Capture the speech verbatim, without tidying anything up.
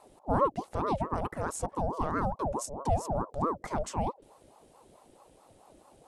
Wouldn't it be funny to run across something yellow in this dismal blue country?